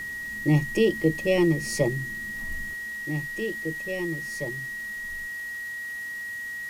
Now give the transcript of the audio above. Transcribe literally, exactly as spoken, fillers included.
Nehti Gutierrez. Nehti Gutierrez.